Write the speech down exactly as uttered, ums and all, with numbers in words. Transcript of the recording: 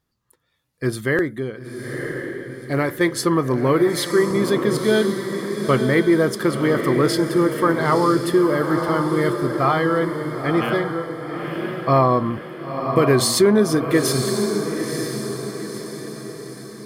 is very good. And I think some of the loading screen music is good, but maybe that's because we have to listen to it for an hour or two every time we have to die or anything. Um, but as soon as it gets into